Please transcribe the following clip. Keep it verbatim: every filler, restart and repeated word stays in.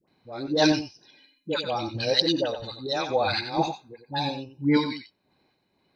vạn danh cho toàn thể tín đồ Phật giáo hòa hảo, được an vui.